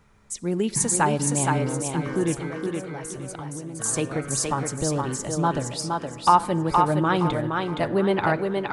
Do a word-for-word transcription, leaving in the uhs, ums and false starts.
Relief Society manuals included, included lessons on women's sacred responsibilities as mothers, often with a reminder that women are women